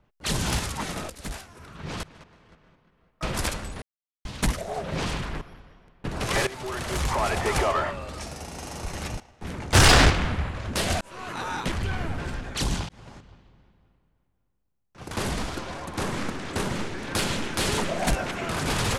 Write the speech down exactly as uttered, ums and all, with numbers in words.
Take cover.